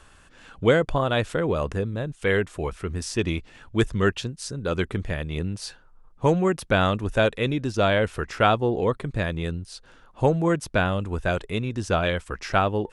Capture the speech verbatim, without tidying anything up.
Whereupon I farewelled him, and fared forth from his city, with merchants and other companions, homewards bound without any desire for travel or companions, homewards bound without any desire for travel